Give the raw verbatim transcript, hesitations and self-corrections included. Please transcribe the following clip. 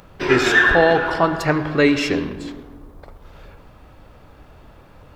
is called contemplation.